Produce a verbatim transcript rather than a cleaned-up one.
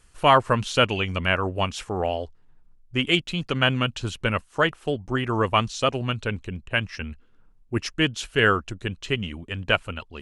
Far from settling the matter once for all, the eighteenth Amendment has been a frightful breeder of unsettlement and contention, which bids fair to continue indefinitely.